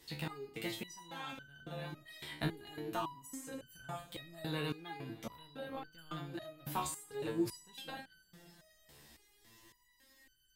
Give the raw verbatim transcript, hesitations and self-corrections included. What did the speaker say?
Det, kan, det kanske finns en lärare eller en, en, en dansfröken eller en mentor eller vad vet jag, en, en faster eller moster sådär.